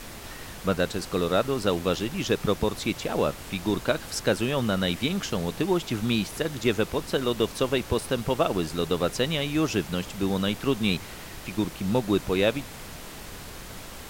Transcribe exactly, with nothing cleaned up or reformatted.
Badacze z Colorado zauważyli, że proporcje ciała w figurkach wskazują na największą otyłość w miejscach, gdzie w epoce lodowcowej postępowały zlodowacenia i o żywność było najtrudniej. Figurki mogły pojawić